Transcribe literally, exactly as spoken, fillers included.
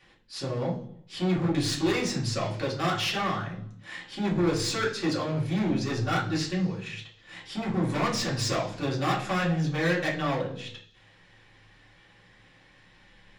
So, he who displays himself does not shine. He who asserts his own views is not distinguished. He who vaunts himself does not find his merit acknowledged.